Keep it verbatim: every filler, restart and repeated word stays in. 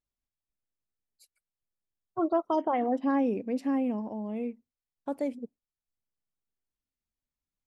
คุณก็เข้าใจว่าใช่ไม่ใช่เนาะโอ้ยเข้าใจผิด